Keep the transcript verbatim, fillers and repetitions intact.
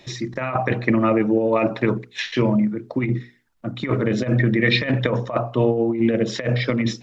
necessità perché non avevo altre opzioni, per cui anch'io per esempio di recente ho fatto il receptionist